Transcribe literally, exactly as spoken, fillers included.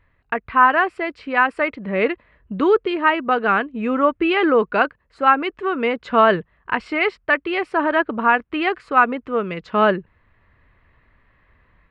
अठारह सए छियासठि धरि दू तिहाई बगान यूरोपीय लोकक स्वामित्वमे छल आ शेष तटीय शहरक भारतीयक स्वामित्वमे छल।